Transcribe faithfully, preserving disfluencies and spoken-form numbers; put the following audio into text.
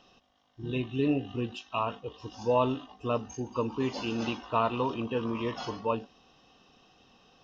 Lakeland Bridge are a football club who compete in the Carlow Intermediate Football Championship.